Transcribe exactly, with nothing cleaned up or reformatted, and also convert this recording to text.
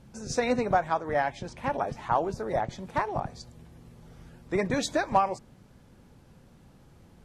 It doesn't say anything about how the reaction is catalyzed. How is the reaction catalyzed? The induced fit model